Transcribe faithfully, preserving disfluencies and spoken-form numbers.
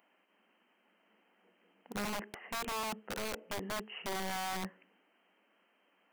мультфильмы про изучение